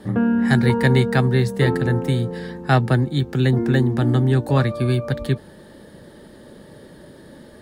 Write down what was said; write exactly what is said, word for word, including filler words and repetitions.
Henry kani kamre stia garanti ban i peleng peleng ban nom yo kori kiwi pat kip